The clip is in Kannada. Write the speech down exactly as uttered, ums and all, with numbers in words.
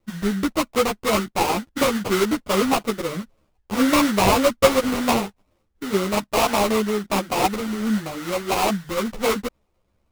ದುಡ್ಡು ತಕ್ಕೊಡಕ್ಕೆ ಅಂತ ನನ್ ಬೇಬಿ ಕೈ ಹಾಕಿದ್ರೆ ಅಲ್ಲೊಂದ್ ವಾಲೆಟ್ಟೆ ಇರ್ಲಿಲ್ಲ. ಏನಪ್ಪಾ ಮಾಡೋದು ಅಂತ ಆದ್ರೆ ನೀವು ಮೈಯೆಲ್ಲ ಬೆಲ್ಟ್ ಹೋಯ್ತು.